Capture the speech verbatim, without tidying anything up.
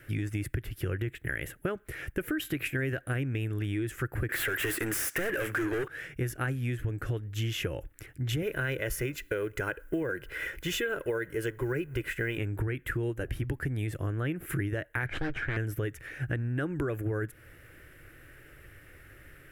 use these particular dictionaries? Well, the first dictionary that I mainly use for quick searches instead of Google is I use one called Jisho, J I S H O dot org. Jisho dot org is a great dictionary and great tool that people can use online free that actually translates a number of words